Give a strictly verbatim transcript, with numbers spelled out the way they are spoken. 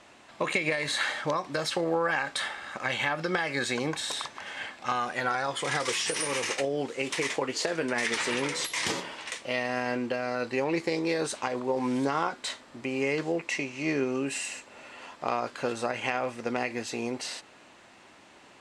Okay guys, well that's where we're at. I have the magazines, uh, and I also have a shitload of old A K forty-seven magazines, and uh, the only thing is I will not be able to use, because uh, I have the magazines,